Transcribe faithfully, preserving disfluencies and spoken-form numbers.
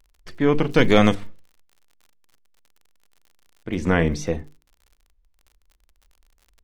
Петр Таганов. Признаемся.